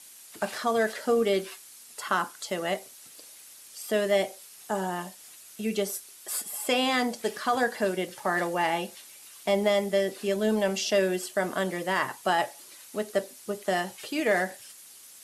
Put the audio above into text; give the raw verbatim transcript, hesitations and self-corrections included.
a color-coded top to it so that uh, you just sand the color-coded part away, and then the, the aluminum shows from under that. But with the with the pewter,